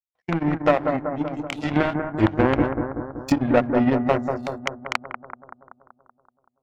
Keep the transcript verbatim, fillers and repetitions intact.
Une partie inutile et vaine s'il la payait ainsi.